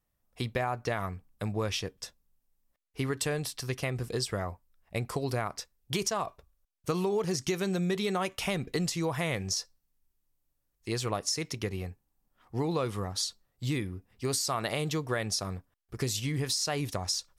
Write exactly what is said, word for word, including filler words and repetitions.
He bowed down and worshipped. He returned to the camp of Israel and called out, "Get up! The Lord has given the Midianite camp into your hands." The Israelites said to Gideon, "Rule over us, you, your son and your grandson, because you have saved us